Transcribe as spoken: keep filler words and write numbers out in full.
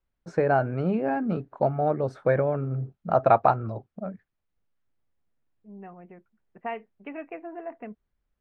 será Negan y cómo los fueron atrapando. Ay, No, yo, o sea, yo creo que esas de las